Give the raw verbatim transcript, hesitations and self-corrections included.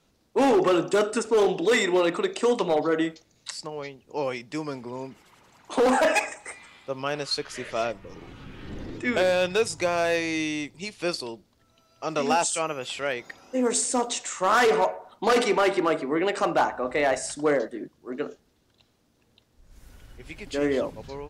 Ooh, but a death dispel and bleed when I could have killed them already. Snow Angel. Oh, Doom and Gloom. What? The minus sixty-five though. Dude. And this guy, he fizzled on the last round of a strike. They were such try-hard. Mikey, Mikey, Mikey, we're gonna come back, okay? I swear, dude. We're gonna. If you could change the bubble roll.